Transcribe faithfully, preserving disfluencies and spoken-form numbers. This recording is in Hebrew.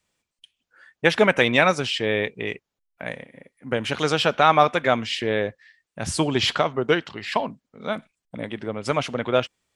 יש גם את העניין הזה שבהמשך לזה שאתה אמרת גם שאסור לשכב בדייט ראשון, אני אגיד גם על זה משהו בנקודה